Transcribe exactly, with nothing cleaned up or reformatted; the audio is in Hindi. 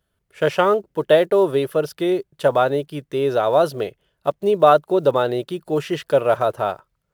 शशांक पोटैटो वेफ़र्स के चबाने की तेज़ आवाज़ में, अपनी बात को दबाने की कोशिश कर रहा था.